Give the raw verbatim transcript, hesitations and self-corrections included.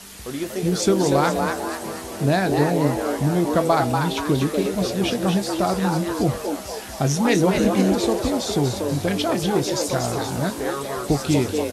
Or do you think no celular, né, deu um número cabalístico ali que ele conseguiu chegar a um resultado muito bom. Às vezes melhor do que a pessoa pensou. Então a gente já viu esses casos, né? Porque